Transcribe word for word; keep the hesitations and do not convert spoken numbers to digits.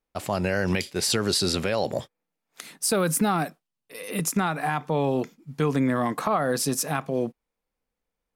stuff on there and make the services available. So it's not it's not Apple building their own cars. It's Apple